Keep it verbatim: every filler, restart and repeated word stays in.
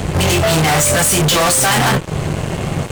Pilipinas na si Josan